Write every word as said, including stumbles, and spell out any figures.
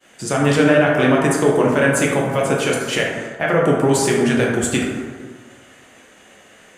zaměřené na klimatickou konferenci C O P dvacet šest vše. Evropu Plus si můžete pustit